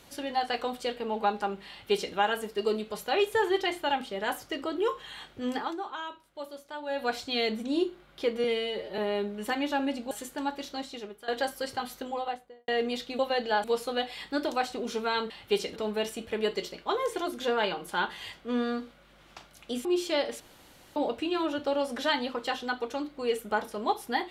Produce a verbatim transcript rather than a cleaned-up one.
Sobie na taką wcierkę mogłam tam, wiecie, dwa razy w tygodniu postawić. Zazwyczaj staram się raz w tygodniu. No a w pozostałe właśnie dni, kiedy e, zamierzam mieć głos systematyczności, żeby cały czas coś tam stymulować, te mieszki głowe dla włosowe, no to właśnie używam, wiecie, tą wersji prebiotycznej. Ona jest rozgrzewająca mm, i mi się z tą opinią, że to rozgrzanie, chociaż na początku jest bardzo mocne,